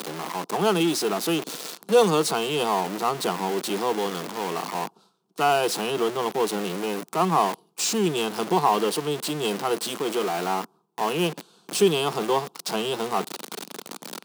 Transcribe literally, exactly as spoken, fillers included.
对吗？哈，同样的意思啦。所以任何产业哈，我们常讲哈，有几后不能后啦哈，在产业轮动的过程里面，刚好去年很不好的，说不定今年它的机会就来啦。哦，因为去年有很多产业很好。